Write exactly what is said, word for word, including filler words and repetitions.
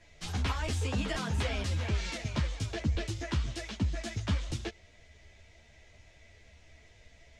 I see you dancing.